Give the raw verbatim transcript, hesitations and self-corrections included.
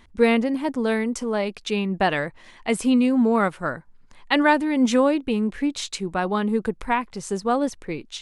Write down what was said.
Brandon had learned to like Jane better as he knew more of her, and rather enjoyed being preached to by one who could practice as well as preach.